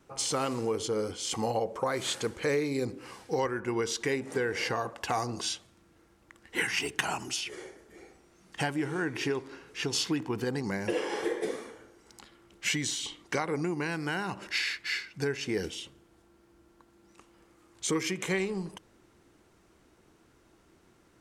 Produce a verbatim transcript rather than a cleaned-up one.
Sun was a small price to pay in order to escape their sharp tongues. Here she comes. Have you heard she'll she'll sleep with any man? She's got a new man now. Shh, shh, there she is. So she came